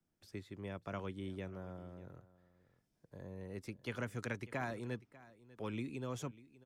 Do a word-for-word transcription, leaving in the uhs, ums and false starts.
στήσει μια παραγωγή για να... Ε, έτσι, και γραφειοκρατικά είναι, πολύ, είναι όσο